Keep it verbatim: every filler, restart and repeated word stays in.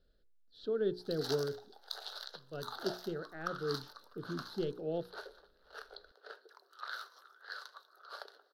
sort of it's their worth, but it's their average if you take all